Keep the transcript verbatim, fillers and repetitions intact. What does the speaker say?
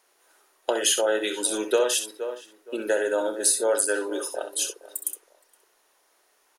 آیا شاعری حضور داشت؟ این در ادامه بسیار ضروری خواهد شد.